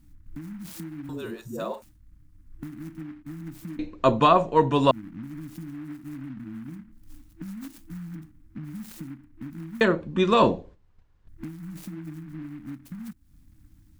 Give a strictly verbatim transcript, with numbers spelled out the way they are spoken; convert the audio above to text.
itself above or below. Here, below.